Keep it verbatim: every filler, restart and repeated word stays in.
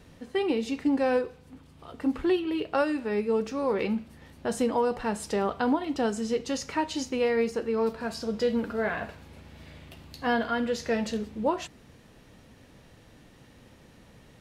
The thing is, you can go completely over your drawing that's in oil pastel, and what it does is it just catches the areas that the oil pastel didn't grab. And I'm just going to wash